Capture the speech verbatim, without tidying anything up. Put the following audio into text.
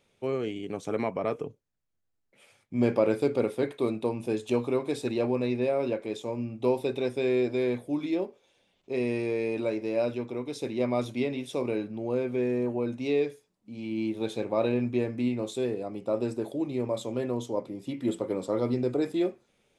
y nos sale más barato. Me parece perfecto. Entonces, yo creo que sería buena idea, ya que son doce trece de julio. Eh, la idea yo creo que sería más bien ir sobre el nueve o el diez y reservar el Airbnb, no sé, a mitades de junio más o menos o a principios para que nos salga bien de precio.